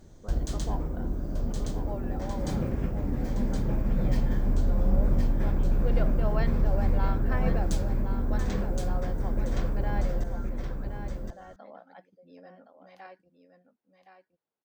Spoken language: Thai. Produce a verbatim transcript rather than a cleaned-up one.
วันนี้ก็บอกแล้วคนแล้วว่าคนมันต้องเรียนนะวันนี้คือเดี๋ยวเดี๋ยวแว่นเดี๋ยวแว่นล้างให้แบบแว่นล้างวันที่แบบเวลาแว่นสอบเสร็จก็ได้เดี๋ยวแว่นสอบเสร็จก็ได้เดี๋ยวก็ได้แต่ว่าอาทิตย์นี้แว่นไม่ได้จริงๆแว่นไม่ได้จริง